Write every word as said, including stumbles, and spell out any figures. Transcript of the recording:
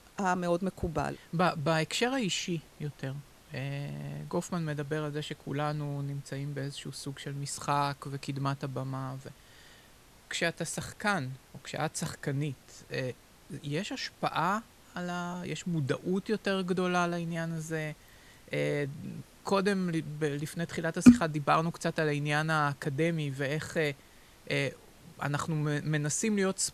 המאוד מקובל. בהקשר האישי יותר, גופמן מדבר על זה שכולנו נמצאים באיזשהו סוג של משחק וקדמת הבמה, וכשאתה שחקן, או כשאת שחקנית, יש השפעה על ה... יש מודעות יותר גדולה לעניין הזה. קודם, לפני תחילת השיחה, דיברנו קצת על העניין האקדמי, ואיך אנחנו מנסים להיות